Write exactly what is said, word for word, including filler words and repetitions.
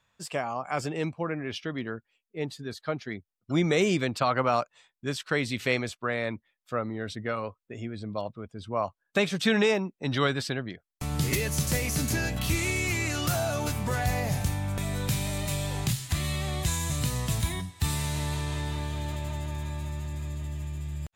Cal as an importer and distributor into this country. We may even talk about this crazy famous brand from years ago that he was involved with as well. Thanks for tuning in. Enjoy this interview. It's Tasting Tequila with Brad.